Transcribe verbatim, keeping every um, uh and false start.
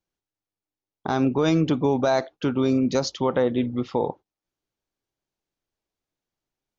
I'm going to go back to doing just what I did before.